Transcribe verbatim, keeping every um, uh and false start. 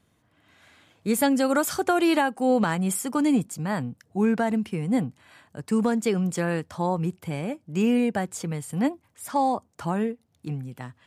일상적으로 서더리라고 많이 쓰고는 있지만 올바른 표현은 두 번째 음절 더 밑에 니을 받침을 쓰는 서덜입니다.